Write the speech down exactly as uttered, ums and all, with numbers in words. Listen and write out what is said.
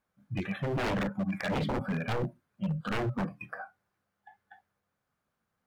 Dirigente del republicanismo federal, entró en política.